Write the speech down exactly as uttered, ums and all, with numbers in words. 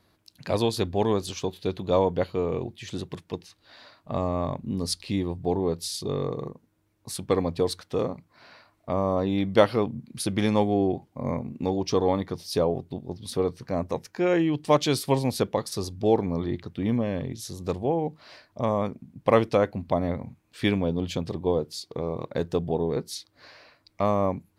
Казва се Боровец, защото те тогава бяха отишли за първ път а, на ски в Боровец, а, супер аматьорската. А, и бяха се били много, а, много очаровани като цяло от атмосферата и така нататък. И от това, че е свързано все пак с Бор, нали, като име и с дърво, а, прави тая компания, фирма, едноличен търговец, а, Ета Боровец. А,